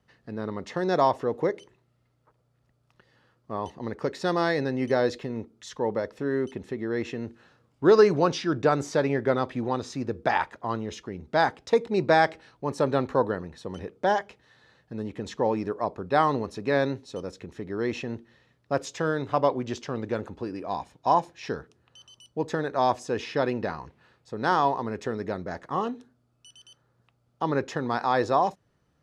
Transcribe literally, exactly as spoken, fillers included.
And then I'm going to turn that off real quick. Well, I'm going to click semi, and then you guys can scroll back through configuration. Really, once you're done setting your gun up, you want to see the back on your screen. Back, take me back once I'm done programming. So I'm going to hit back, and then you can scroll either up or down once again. So that's configuration. Let's turn, how about we just turn the gun completely off? Off? Sure. We'll turn it off, it says shutting down. So now I'm going to turn the gun back on. I'm going to turn my eyes off.